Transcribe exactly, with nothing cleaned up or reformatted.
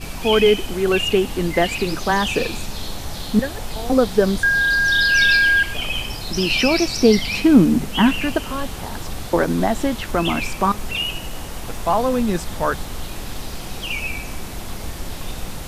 Recorded real estate investing classes. Not all of them. Be sure to stay tuned after the podcast for a message from our sponsor. The following is part